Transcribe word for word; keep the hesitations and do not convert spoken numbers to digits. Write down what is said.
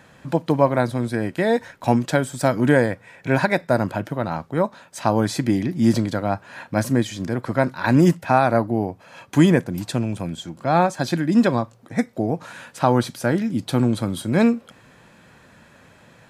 불법 도박을 한 선수에게 검찰 수사 의뢰를 하겠다는 발표가 나왔고요. 사월 십이일 이혜진 기자가 말씀해 주신 대로 그간 아니다라고 부인했던 이천웅 선수가 사실을 인정했고 사월 십사일 이천웅 선수는